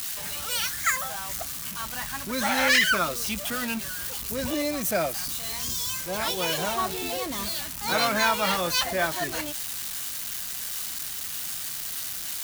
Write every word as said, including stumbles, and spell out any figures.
Where's Nanny's house? Keep turning. Where's Nanny's house? That way, huh? I don't have a house, Kathy.